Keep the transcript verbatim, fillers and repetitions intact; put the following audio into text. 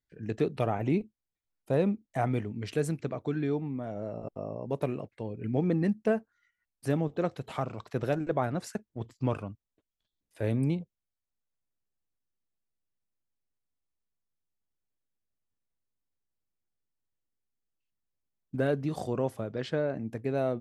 اللي تقدر عليه، فاهم؟ اعمله. مش لازم تبقى كل يوم آه، بطل الابطال. المهم ان انت زي ما قلت لك تتحرك، تتغلب على نفسك وتتمرن. فاهمني؟ ده دي خرافة يا باشا. انت كده